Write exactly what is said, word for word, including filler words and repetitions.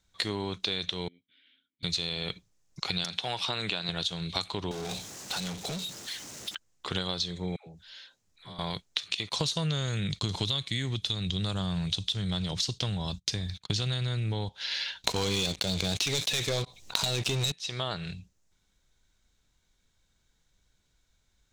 학교 때도 이제 그냥 통학하는 게 아니라 좀 밖으로 다녔고 그래 가지고 어 특히 커서는 그 고등학교 이후부터는 누나랑 접점이 많이 없었던 것 같아. 그전에는 뭐 거의 약간 그냥 티격태격 하긴 했지만